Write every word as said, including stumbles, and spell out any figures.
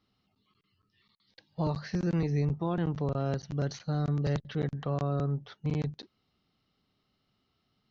Oxygen is important for us, but some bacteria don't need